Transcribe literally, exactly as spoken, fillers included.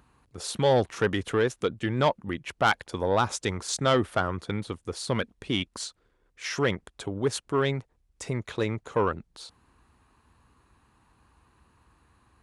The small tributaries that do not reach back to the lasting snow fountains of the summit peaks shrink to whispering, tinkling currents.